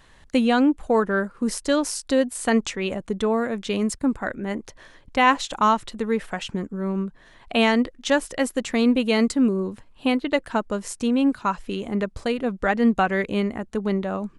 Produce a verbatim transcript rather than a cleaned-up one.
The young porter, who still stood sentry at the door of Jane's compartment, dashed off to the refreshment room, and, just as the train began to move, handed a cup of steaming coffee and a plate of bread and butter in at the window.